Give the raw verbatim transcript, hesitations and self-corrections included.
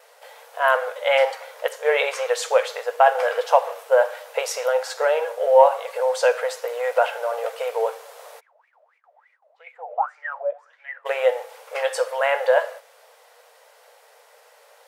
Um, and it's very easy to switch. There's a button at the top of the P C Link screen, or you can also press the U button on your keyboard. G four Plus now works natively in units of lambda.